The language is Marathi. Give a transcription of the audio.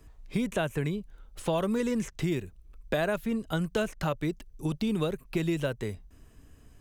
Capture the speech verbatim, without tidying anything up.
ही चाचणी फॉर्मेलिन स्थिर, पॅराफिन अंतहस्थापित ऊतींवर केली जाते.